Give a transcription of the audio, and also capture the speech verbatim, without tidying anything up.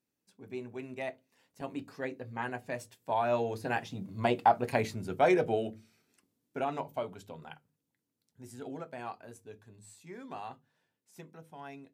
within Winget to help me create the manifest files and actually make applications available, but I'm not focused on that. This is all about, as the consumer, simplifying